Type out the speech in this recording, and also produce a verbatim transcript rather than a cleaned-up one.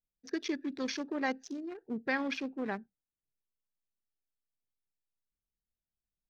Est-ce que tu es plutôt chocolatine ou pain au chocolat?